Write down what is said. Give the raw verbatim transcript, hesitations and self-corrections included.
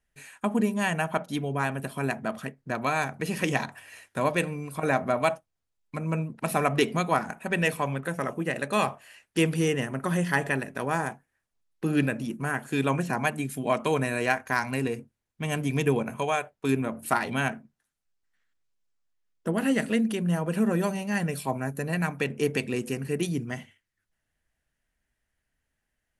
เอาพูดง่ายๆนะ พับ จี Mobile มันจะคอลแลบแบบขะแบบว่าไม่ใช่ขยะแต่ว่าเป็นคอลแลบแบบว่ามันมันมันสำหรับเด็กมากกว่าถ้าเป็นในคอมมันก็สำหรับผู้ใหญ่แล้วก็เกมเพลย์เนี่ยมันก็คล้ายๆกันแหละแต่ว่าปืนอ่ะดีดมากคือเราไม่สามารถยิงฟูลออโต้ในระยะกลางได้เลยไม่งั้นยิงไม่โดนอ่ะเพราะว่าปืนแบบสายมากแต่ว่าถ้าอยากเล่นเกมแนว Battle Royale ง่ายๆในคอมนะจะแนะนำเป็น Apex Legends เคยได้ยินไหม